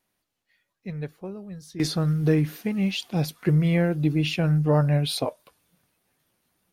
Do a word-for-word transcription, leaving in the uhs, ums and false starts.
In the following season they finished as Premier Division runners-up.